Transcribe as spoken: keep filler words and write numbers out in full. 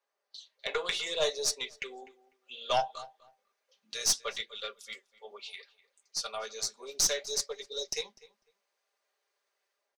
And over here I just need to lock this particular view over here. So now I just go inside this particular thing